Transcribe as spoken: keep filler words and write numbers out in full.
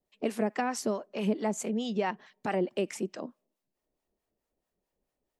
El fracaso es la semilla para el éxito.